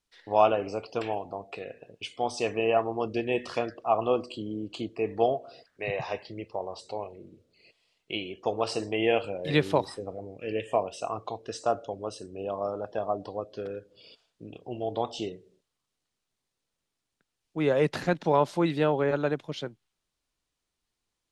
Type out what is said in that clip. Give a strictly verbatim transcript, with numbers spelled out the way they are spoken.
Voilà, exactement. Donc, euh, je pense qu'il y avait à un moment donné Trent Arnold qui, qui était bon, mais Hakimi pour l'instant, il- et pour moi c'est le meilleur. euh, Il est il- fort. C'est vraiment, il est fort, c'est incontestable pour moi, c'est le meilleur euh, latéral droite euh, au monde entier. Oui, et Trent, pour info, il vient au Real l'année prochaine.